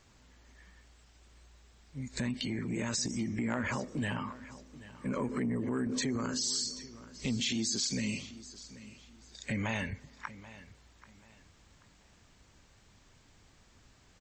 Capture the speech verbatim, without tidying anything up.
We thank you. We ask that you be our help now and open your word to us in Jesus' name. Amen.